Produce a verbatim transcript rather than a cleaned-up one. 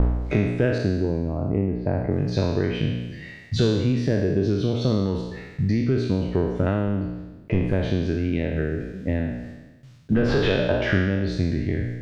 confessing going on in the sacrament celebration. So he said that this is some of the most deepest, most profound confessions that he had heard. And that's such a, a tremendous thing to hear.